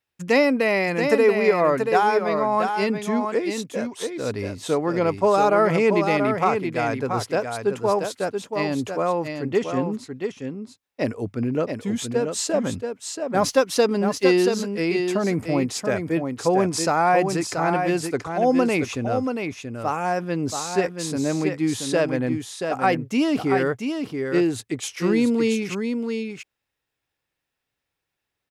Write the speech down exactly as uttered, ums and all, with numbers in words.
Dan Dan, and today we are diving on into a step study. So we're going to pull out our handy dandy pocket guide to the steps, the twelve steps, and twelve traditions, and open it up to step seven. Now, step seven is a turning point step. It coincides, it kind of is the culmination of five and six, and then we do seven. And the idea here is extremely, extremely